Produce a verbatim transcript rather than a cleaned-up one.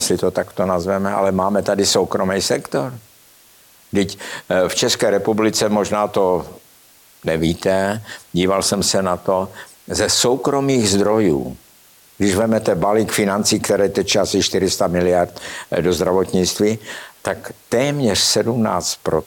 si to takto nazveme, ale máme tady soukromý sektor. Vždyť v České republice, možná to nevíte, díval jsem se na to, ze soukromých zdrojů, když vezmete balík financí, které teče asi čtyři sta miliard do zdravotnictví, tak téměř sedmnáct